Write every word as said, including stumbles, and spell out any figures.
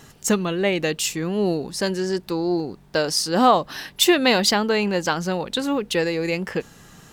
这么累的群舞甚至是独舞的时候，却没有相对应的掌声，我就是觉得有点可